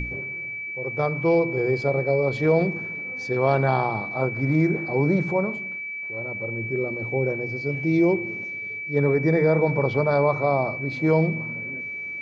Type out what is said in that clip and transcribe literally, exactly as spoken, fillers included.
Por tanto, desde esa recaudación se van a adquirir audífonos que van a permitir la mejora en ese sentido. Y en lo que tiene que ver con personas de baja visión,